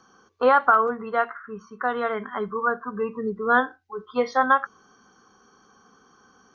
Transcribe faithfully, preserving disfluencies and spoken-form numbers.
Ea Paul Dirac fisikariaren aipu batzuk gehitzen ditudan Wikiesanak.